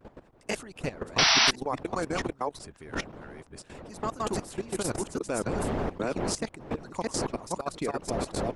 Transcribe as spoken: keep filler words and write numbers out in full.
Every carer is one way there would not sit very this. His mother took three first to the second in the Cox class last year at Boston.